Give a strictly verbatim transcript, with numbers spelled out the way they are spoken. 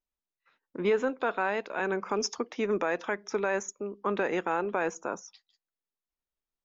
Wir sind bereit, einen konstruktiven Beitrag zu leisten, und der Iran weiß das.